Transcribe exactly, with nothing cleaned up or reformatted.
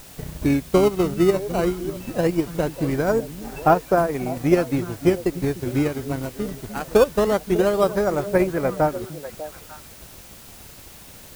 y todos los días hay, hay esta actividad hasta el día diecisiete, que es el día de San Jacinto. Toda la actividad va a ser a las seis de la tarde.